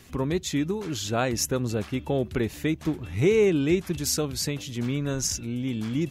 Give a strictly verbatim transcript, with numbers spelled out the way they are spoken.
prometido, já estamos aqui com o prefeito reeleito de São Vicente de Minas, Lili